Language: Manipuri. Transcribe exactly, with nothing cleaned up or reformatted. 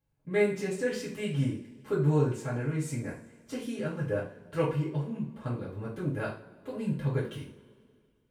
ꯃꯦꯟꯆꯦꯁꯇꯔ ꯁꯤꯇꯤꯒꯤ ꯐꯨꯠꯕꯣꯜ ꯁꯥꯟꯅꯔꯣꯏꯁꯤꯡꯅ ꯆꯍꯤ ꯑꯃꯗ ꯇ꯭ꯔꯣꯐꯤ ꯑꯍꯨꯝ ꯐꯪꯂꯕ ꯃꯇꯨꯡꯗ ꯄꯨꯛꯅꯤꯡ ꯊꯧꯒꯠꯈꯤ ꯫